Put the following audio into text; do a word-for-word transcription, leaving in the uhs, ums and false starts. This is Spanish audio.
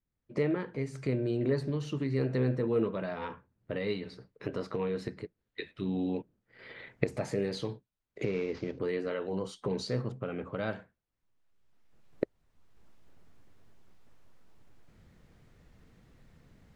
El tema es que mi inglés no es suficientemente bueno para, para ellos. Entonces, como yo sé que, que tú estás en eso, eh, si me podrías dar algunos consejos para mejorar.